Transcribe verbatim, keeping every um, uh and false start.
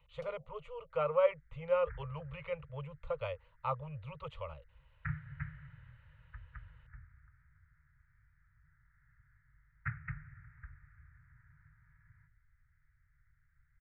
সেখানে প্রচুর carbide, thinner ও lubricant মজুদ থাকায় আগুন দ্রুত ছড়ায়।